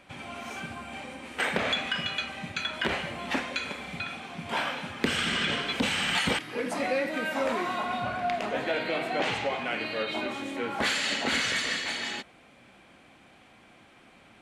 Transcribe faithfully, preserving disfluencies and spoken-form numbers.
What's it there to film me? He's got to film special squat ninety first. This is just